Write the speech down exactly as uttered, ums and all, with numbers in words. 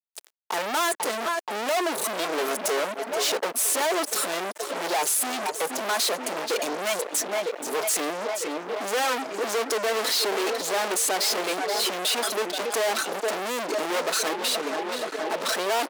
על מה אתם לא מוכנים לוותר שעוצר אתכם מלהשיג את מה שאתם באמת רוצים? זהו, זאת הדרך שלי, זה המסע שלי, שימשיך להתפתח ותמיד יהיה בחיים שלי. הבחירה